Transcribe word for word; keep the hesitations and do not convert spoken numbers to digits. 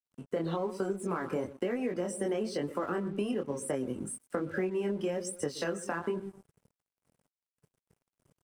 Then Whole Foods Market. They're your destination for unbeatable savings. From premium gifts to show-stopping